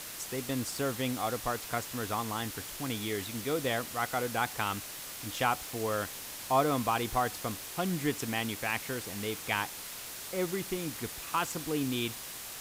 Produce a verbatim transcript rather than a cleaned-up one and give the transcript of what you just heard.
They've been serving auto parts customers online for twenty years. You can go there, rock auto dot com, and shop for auto and body parts from hundreds of manufacturers, and they've got everything you could possibly need